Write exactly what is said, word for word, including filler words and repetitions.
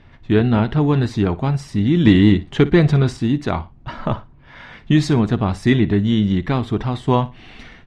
原来他问的是有关洗礼，却变成了洗澡。于是我就把洗礼的意义告诉他说，